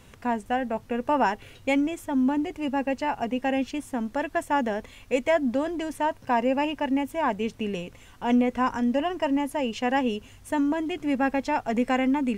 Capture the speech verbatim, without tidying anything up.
खासदार डॉक्टर पवार यांनी संबंधित विभागाच्या अधिकाऱ्यांशी संपर्क साधत येत्या दोन दिवसात कार्यवाही करण्याचे आदेश दिले, अन्यथा आंदोलन करण्याचा इशाराही संबंधित विभागाच्या अधिकाऱ्यांना दिला।